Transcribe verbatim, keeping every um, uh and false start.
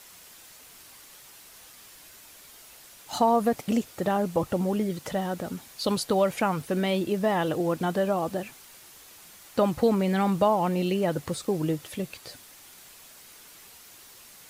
Havet glittrar bortom olivträden som står framför mig i välordnade rader. De påminner om barn i led på skolutflykt.